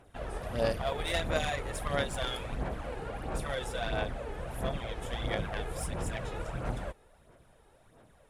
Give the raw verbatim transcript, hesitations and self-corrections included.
Yeah. Uh, what do you have uh, as far as um, as far as uh, filming? I'm sure you gotta have six sections.